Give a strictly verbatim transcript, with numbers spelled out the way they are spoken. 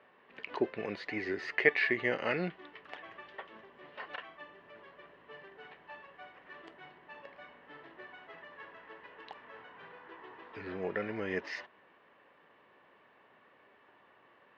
gucken uns diese Sketche hier an. So, dann nehmen wir jetzt